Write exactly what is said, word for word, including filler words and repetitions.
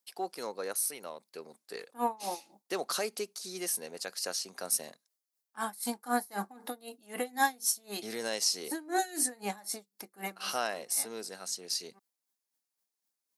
飛行機の方が安いなって思って。でも快適ですね、めちゃくちゃ新幹線。あ、新幹線は本当に揺れないし、揺れないし、スムーズに走ってくれますよね。はい、スムーズに走るし。